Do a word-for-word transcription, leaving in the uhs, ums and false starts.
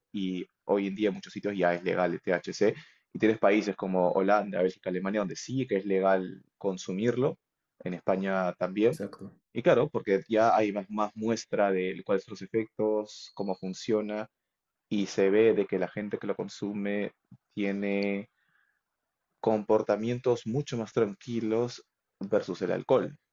y hoy en día en muchos sitios ya es legal el T H C. Y tienes países como Holanda, Bélgica, Alemania, donde sí que es legal consumirlo, en España también. Exacto. Y claro, porque ya hay más, más muestra de cuáles son los efectos, cómo funciona, y se ve de que la gente que lo consume tiene comportamientos mucho más tranquilos versus el alcohol.